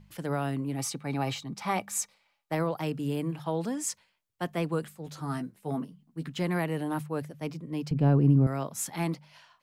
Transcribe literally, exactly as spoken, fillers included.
for their own, you know, superannuation and tax. They were all A B N holders, but they worked full-time for me. We generated enough work that they didn't need to go anywhere else. And